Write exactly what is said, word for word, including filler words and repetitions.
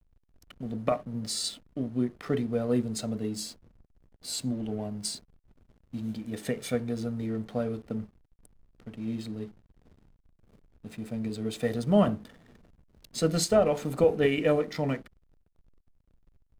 all the buttons all work pretty well, even some of these smaller ones. You can get your fat fingers in there and play with them pretty easily, if your fingers are as fat as mine. So to start off, we've got the electronic